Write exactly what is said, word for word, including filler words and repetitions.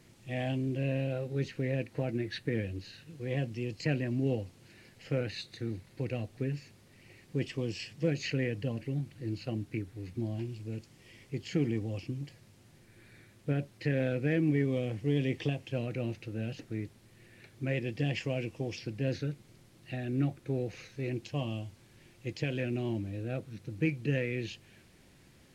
and uh, which we had quite an experience. We had the Italian War first to put up with, which was virtually a doddle in some people's minds, but it truly wasn't. But uh, then we were really clapped out after that. We made a dash right across the desert and knocked off the entire Italian army. That was the big days